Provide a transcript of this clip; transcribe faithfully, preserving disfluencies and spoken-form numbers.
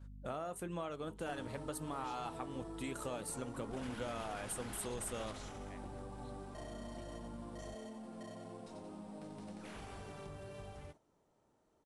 اه في المهرجانات يعني بحب اسمع حمو الطيخة، اسلام كابونجا، عصام صوصة.